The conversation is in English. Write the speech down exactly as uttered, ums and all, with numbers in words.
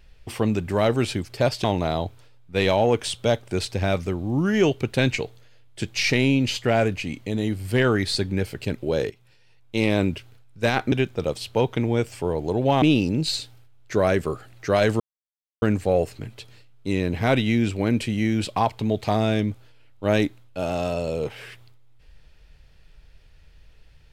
From the drivers who've tested now, they all expect this to have the real potential to change strategy in a very significant way. And that minute that I've spoken with for a little while means driver, driver involvement in how to use, when to use, optimal time, right? Uh,